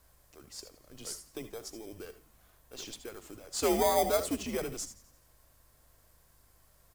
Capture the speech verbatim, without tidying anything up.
thirty-seven. I just think that's a little bit, that's just better for that. So Ronald, that's what you got to decide.